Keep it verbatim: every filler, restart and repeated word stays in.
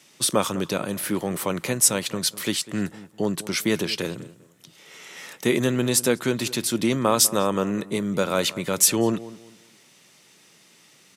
Schluss machen mit der Einführung von Kennzeichnungspflichten und Beschwerdestellen. Der Innenminister kündigte zudem Maßnahmen im Bereich Migration